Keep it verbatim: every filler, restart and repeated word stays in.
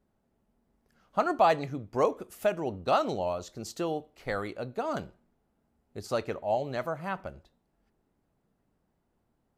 Hunter Biden, who broke federal gun laws, can still carry a gun. It's like it all never happened.